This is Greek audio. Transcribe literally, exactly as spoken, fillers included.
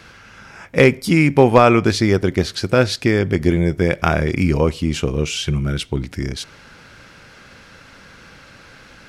Εκεί υποβάλλονται σε ιατρικές εξετάσεις και εγκρίνεται ή όχι η είσοδος στις Ηνωμένες Πολιτείες.